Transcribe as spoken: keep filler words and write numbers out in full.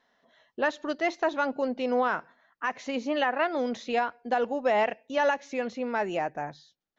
Les protestes van continuar, exigint la renúncia del govern i eleccions immediates.